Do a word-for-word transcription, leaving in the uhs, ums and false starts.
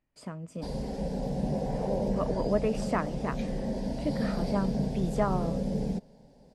相近。我我我得想一想，这个好像比较